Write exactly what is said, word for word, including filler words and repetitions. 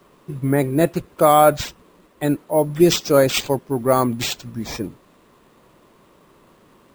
Magnetic cards an obvious choice for program distribution.